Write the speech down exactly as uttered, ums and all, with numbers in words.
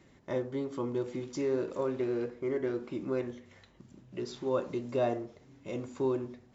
I bring from the future all the you know the equipment the sword the gun handphone